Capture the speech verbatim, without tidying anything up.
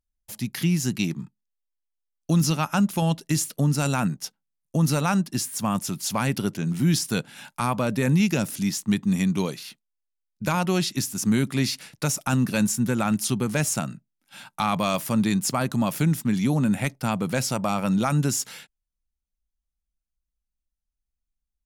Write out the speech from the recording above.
auf die Krise geben? Unsere Antwort ist unser Land. Unser Land ist zwar zu zwei Dritteln Wüste, aber der Niger fließt mitten hindurch. Dadurch ist es möglich, das angrenzende Land zu bewässern. Aber von den zwei Komma fünf Millionen Hektar bewässerbaren Landes